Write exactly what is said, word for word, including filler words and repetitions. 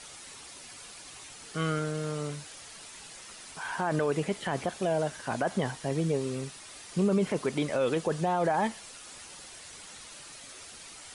Ừm, Hà Nội thì khách sạn chắc là, là khá đắt nhỉ, tại vì những nhưng mà mình phải quyết định ở cái quận nào đã.